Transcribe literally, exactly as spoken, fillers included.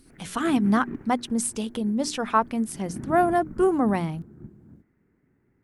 If I am not much mistaken, Mister Hopkins has thrown a boomerang.